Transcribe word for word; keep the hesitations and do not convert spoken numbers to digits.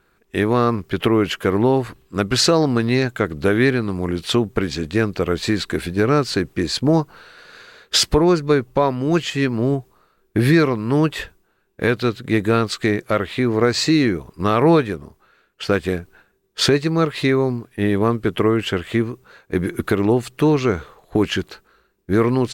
Иван Петрович Крылов написал мне, как доверенному лицу президента Российской Федерации, письмо с просьбой помочь ему вернуть этот гигантский архив в Россию, на родину. Кстати, с этим архивом и Иван Петрович архив Крылов тоже хочет вернуться.